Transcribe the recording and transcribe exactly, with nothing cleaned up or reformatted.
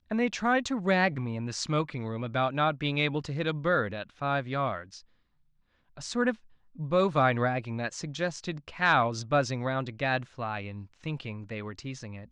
and they tried to rag me in the smoking room about not being able to hit a bird at five yards. A sort of bovine ragging that suggested cows buzzing round a gadfly and thinking they were teasing it.